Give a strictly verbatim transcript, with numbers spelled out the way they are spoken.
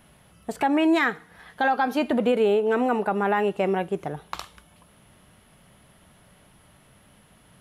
Mas kaminnya, kalau kamu situ berdiri, ngam-ngam kamu halangi kamera kita lah.